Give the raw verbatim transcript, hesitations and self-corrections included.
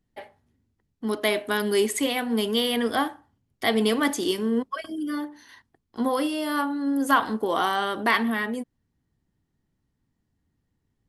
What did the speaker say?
một tệp và người xem người nghe nữa, tại vì nếu mà chỉ mỗi mỗi um, giọng của bạn Hòa Minzy